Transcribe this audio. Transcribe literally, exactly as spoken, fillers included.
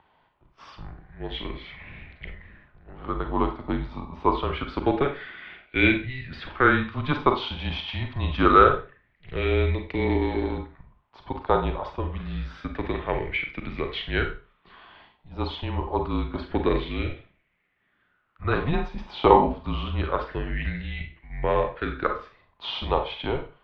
Znaczy, rynek w Lektykowi zacząłem się w sobotę. I słuchaj, dwudziesta trzydzieści w niedzielę, no to spotkanie Aston Villa z Tottenhamem się wtedy zacznie. I zaczniemy od gospodarzy. Najwięcej strzałów w drużynie Aston Villa ma El Ghazi, trzynaście.